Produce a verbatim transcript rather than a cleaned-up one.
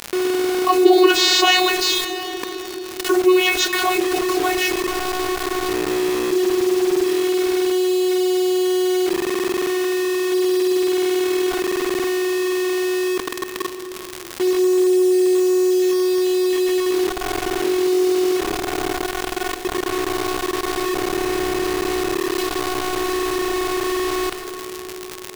A moment of silence. For William's contemplation.